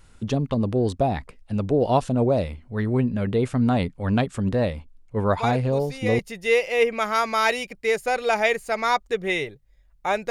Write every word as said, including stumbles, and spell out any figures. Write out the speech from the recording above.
He jumped on the bull's back, and the bull off and away, where you wouldn't know day from night or night from day, over high hills, low... जे एहि महामारीक तेसर लहरि समाप्त भेल।